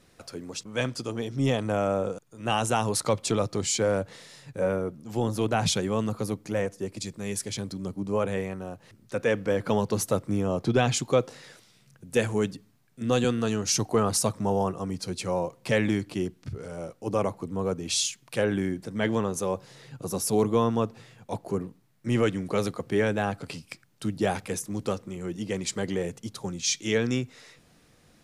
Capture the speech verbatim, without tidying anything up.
hogy most nem tudom én milyen uh, nászához kapcsolatos uh, uh, vonzódásai vannak, azok lehet, hogy egy kicsit nehézkesen tudnak udvarhelyen, uh, tehát ebbe kamatoztatni a tudásukat, de hogy nagyon-nagyon sok olyan szakma van, amit hogyha kellőképp uh, odarakod magad, és kellő, tehát megvan az a, az a szorgalmad, akkor mi vagyunk azok a példák, akik tudják ezt mutatni, hogy igenis meg lehet itthon is élni,